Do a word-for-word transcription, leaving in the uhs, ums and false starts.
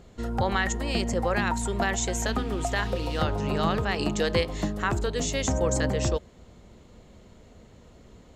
با مجموع اعتبار افزون بر ششصد و نوزده میلیارد ریال و ایجاد هفتاد و شش فرصت شغل